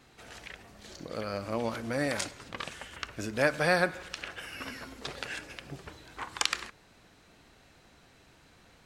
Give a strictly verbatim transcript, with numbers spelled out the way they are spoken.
But uh, I'm like, man, is it that bad?